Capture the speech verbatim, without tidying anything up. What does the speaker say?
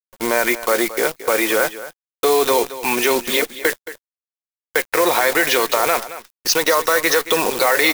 मेरी query query जो है, तो दो जो ये पेट्रोल हाइब्रिड जो होता है ना, इसमें क्या होता है कि जब तुम गाड़ी